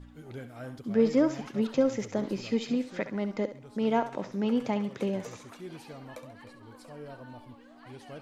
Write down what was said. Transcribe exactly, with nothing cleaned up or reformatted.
Brazil's retail system is hugely fragmented, made up of many tiny players.